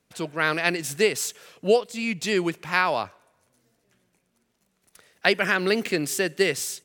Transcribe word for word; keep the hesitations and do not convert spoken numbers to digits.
ground, and it's this: what do you do with power? Abraham Lincoln said this: